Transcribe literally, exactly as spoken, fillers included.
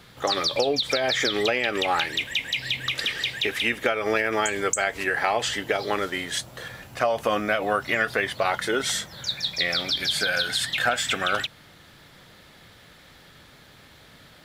On an old-fashioned landline. If you've got a landline in the back of your house, you've got one of these telephone network interface boxes, and it says customer.